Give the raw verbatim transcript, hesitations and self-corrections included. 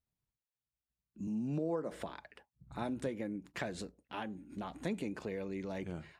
mortified. I'm thinking, because I'm not thinking clearly, like, yeah.